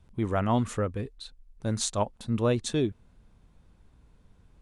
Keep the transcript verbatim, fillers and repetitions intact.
We ran on for a bit, then stopped and lay to.